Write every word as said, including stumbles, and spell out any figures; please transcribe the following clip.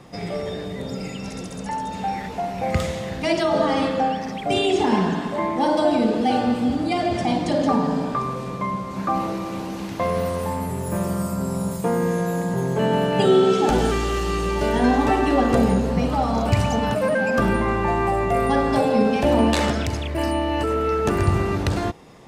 繼續係 B 場運動員零五一請進場。D 場誒，可唔可以叫運動員俾個號碼俾我睇下？運動員嘅號碼。